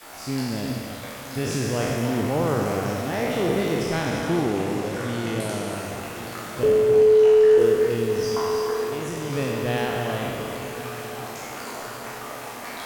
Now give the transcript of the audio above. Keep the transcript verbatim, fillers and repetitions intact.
assume that this is like the new horror version. I actually think it's kind of cool that he, uh, that is, isn't even that, like,